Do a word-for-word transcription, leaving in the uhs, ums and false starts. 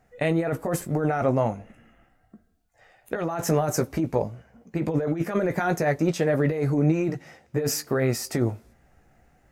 And yet, of course, we're not alone. There are lots and lots of people, people that we come into contact each and every day who need this grace too.